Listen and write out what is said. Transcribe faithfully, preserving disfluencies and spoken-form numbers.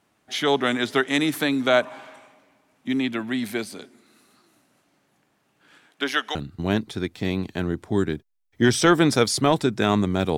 children, is there anything that you need to revisit? Does your go- went to the king and reported, "Your servants have smelted down the metal